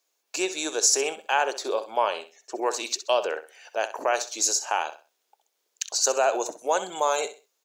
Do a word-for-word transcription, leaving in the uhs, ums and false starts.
give you the same attitude of mind towards each other that Christ Jesus had, so that with one mind